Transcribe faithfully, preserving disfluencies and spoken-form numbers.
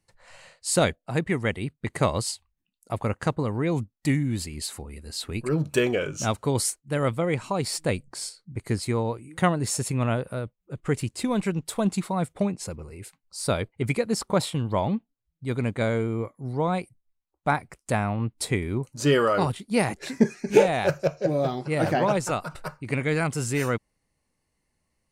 So, I hope you're ready, because I've got a couple of real doozies for you this week. Real dingers. Now, of course, there are very high stakes, because you're currently sitting on a, a, a pretty two hundred twenty-five points, I believe. So, if you get this question wrong, you're going to go right back down to... Zero. Oh, yeah. Yeah. Well, yeah, okay. Rise up. You're going to go down to zero.